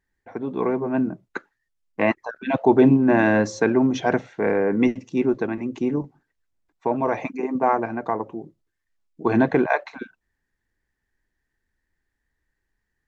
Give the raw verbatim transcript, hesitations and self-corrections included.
الحدود قريبة منك. يعني انت بينك وبين آه، السلوم مش عارف آه، مية كيلو تمانين كيلو، فهم رايحين جايين بقى على هناك على طول. وهناك الأكل.